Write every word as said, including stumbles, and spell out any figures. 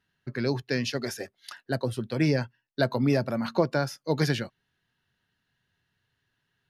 que le gusten, yo qué sé, la consultoría, la comida para mascotas o qué sé yo.